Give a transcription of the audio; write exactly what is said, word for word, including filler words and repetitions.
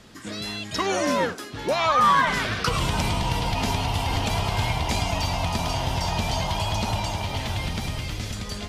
two, one, go!